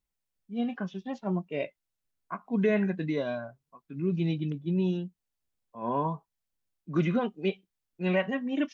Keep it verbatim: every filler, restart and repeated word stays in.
Iya ini kasusnya sama kayak aku Den kata dia. Waktu dulu gini gini gini. Oh, gue juga mi- ngelihatnya mirip